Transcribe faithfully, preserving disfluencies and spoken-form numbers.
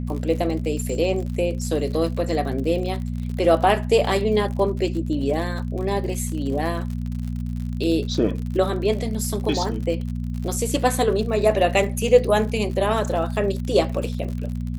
completamente diferente, sobre todo después de la pandemia, pero aparte hay una competitividad, una agresividad, eh, sí. Los ambientes no son como sí, sí. antes. No sé si pasa lo mismo allá, pero acá en Chile tú antes entrabas a trabajar, mis tías, por ejemplo,